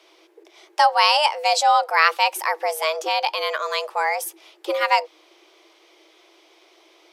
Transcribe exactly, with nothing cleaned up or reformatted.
The way visual graphics are presented in an online course can have a